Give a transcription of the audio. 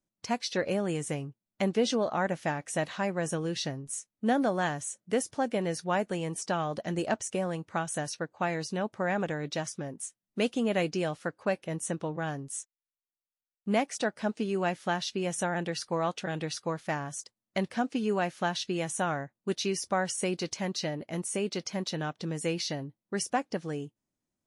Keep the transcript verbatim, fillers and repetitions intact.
texture aliasing, and visual artifacts at high resolutions. Nonetheless, this plugin is widely installed and the upscaling process requires no parameter adjustments, making it ideal for quick and simple runs. Next are ComfyUI Flash V S R underscore ultra underscore fast, and ComfyUI Flash V S R, which use sparse Sage attention and Sage attention optimization, respectively.